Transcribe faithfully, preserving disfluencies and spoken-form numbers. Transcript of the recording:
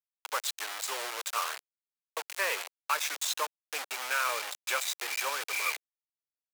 questions all the time. Okay, I should stop thinking now and just enjoy the moment.